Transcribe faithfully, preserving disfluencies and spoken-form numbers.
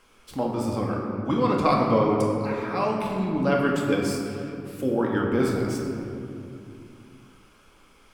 Small business owner, we want to talk about how can you leverage this for your business.